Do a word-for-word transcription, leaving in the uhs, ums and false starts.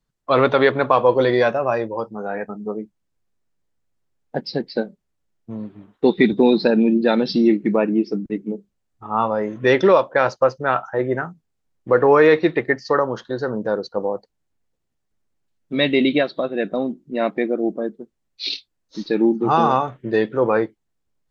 और मैं तभी अपने पापा को लेके गया था भाई, बहुत मजा आया था उनको भी। अच्छा अच्छा। हम्म हम्म। तो फिर तो शायद मुझे जाना चाहिए एक बार ये सब देखने। हाँ भाई देख लो, आपके आसपास में आ- आएगी ना। बट वो ये है कि टिकट्स थोड़ा मुश्किल से मिलता है उसका बहुत। मैं दिल्ली के आसपास रहता हूँ, यहाँ पे अगर हो पाए तो जरूर हाँ देखूंगा। हाँ देख लो भाई।